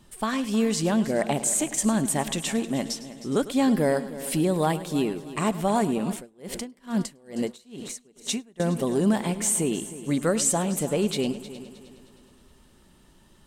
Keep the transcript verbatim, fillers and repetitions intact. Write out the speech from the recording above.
Five years younger at six months after treatment. Look younger, feel like you. Add volume for lift and contour in the cheeks with Juvederm Voluma X C. Reverse signs of aging.